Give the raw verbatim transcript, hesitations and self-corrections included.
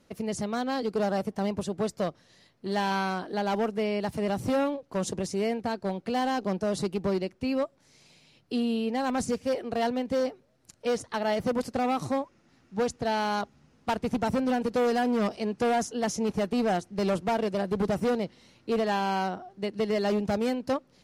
Este fin de semana yo quiero agradecer también, por supuesto, la, la labor de la Federación, con su presidenta, con Clara, con todo su equipo directivo. Y nada más, es que realmente es agradecer vuestro trabajo, vuestra participación durante todo el año en todas las iniciativas de los barrios, de las diputaciones y de la, de, de, del ayuntamiento.